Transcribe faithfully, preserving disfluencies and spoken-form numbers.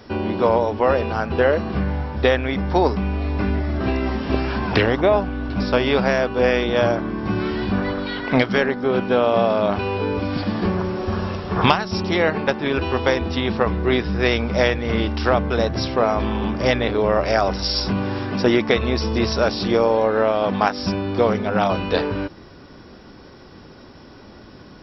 We go over and under, then we pull. There you go. So you have a, uh, a very good uh, mask here that will prevent you from breathing any droplets from anywhere else. So you can use this as your uh, mask going around.